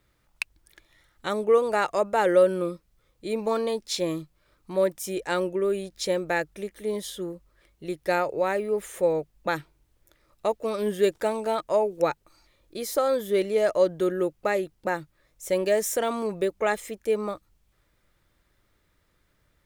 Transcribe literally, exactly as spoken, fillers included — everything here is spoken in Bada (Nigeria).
Anglóga obalonu imonece moti angloyicemba kliklinsu lika wayofokpa okun nzuekangan owa isonzuelie odolokpaikpa senge sramu beklafitema.